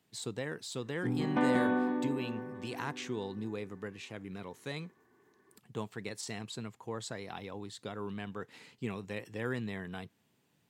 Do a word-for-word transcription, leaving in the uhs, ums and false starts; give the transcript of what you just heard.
So they're so they're in there doing the actual new wave of British heavy metal thing. Don't forget Samson, of course. I, I always got to remember, you know, they're, they're in there in